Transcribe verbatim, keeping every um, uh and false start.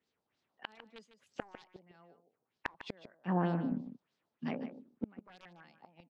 I just thought, you know, after um, I, my brother and I, I